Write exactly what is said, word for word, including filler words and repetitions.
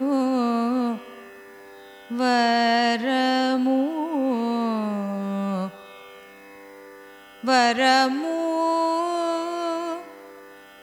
వరము వరము